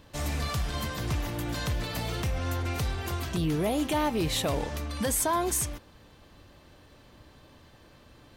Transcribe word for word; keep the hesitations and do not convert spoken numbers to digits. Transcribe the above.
Die Ray Gavi Show. The Songs